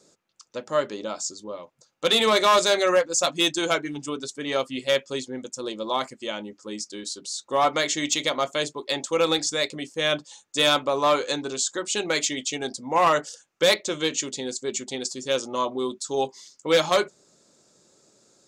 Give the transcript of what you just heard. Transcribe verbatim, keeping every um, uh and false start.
They probably beat us as well. But anyway, guys, I'm going to wrap this up here. Do hope you've enjoyed this video. If you have, please remember to leave a like. If you are new, please do subscribe. Make sure you check out my Facebook and Twitter. Links to that can be found down below in the description. Make sure you tune in tomorrow. Back to Virtual Tennis, Virtual Tennis two thousand nine World Tour. We're hope